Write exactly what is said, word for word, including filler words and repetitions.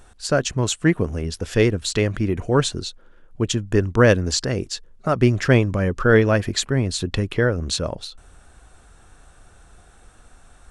Such most frequently is the fate of stampeded horses, which have been bred in the States, not being trained by a prairie life experience to take care of themselves.